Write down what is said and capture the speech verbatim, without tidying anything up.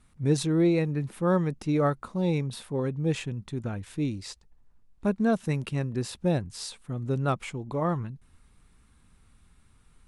Misery and infirmity are claims for admission to thy feast, but nothing can dispense from the nuptial garment.